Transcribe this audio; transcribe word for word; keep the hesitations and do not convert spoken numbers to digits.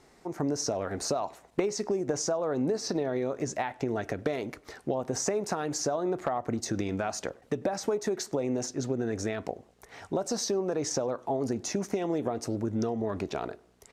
from the seller himself. Basically, the seller in this scenario is acting like a bank, while at the same time selling the property to the investor. The best way to explain this is with an example. Let's assume that a seller owns a two-family rental with no mortgage on it.